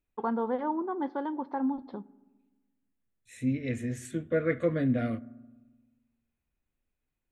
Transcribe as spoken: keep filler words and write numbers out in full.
Cuando veo uno me suelen gustar mucho. Sí, ese es súper recomendado.